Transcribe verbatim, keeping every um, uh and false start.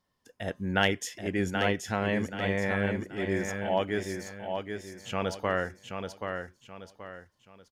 at night. At it is night, nighttime, it is nighttime, and it is August. It is August. Sean Esquire. Sean Esquire. Sean Esquire. Sean Esquire.